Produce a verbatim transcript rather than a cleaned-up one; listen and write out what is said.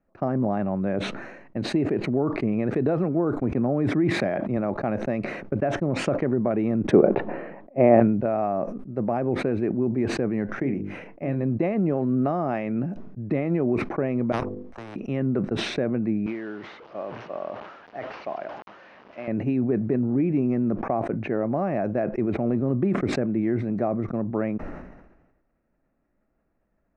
timeline on this and see if it's working. And if it doesn't work, we can always reset, you know, kind of thing. But that's going to suck everybody into it. And uh, the Bible says it will be a seven-year treaty. And in Daniel nine, Daniel was praying about the end of the seventy years of uh, exile. And he had been reading in the prophet Jeremiah that it was only going to be for seventy years, and God was going to bring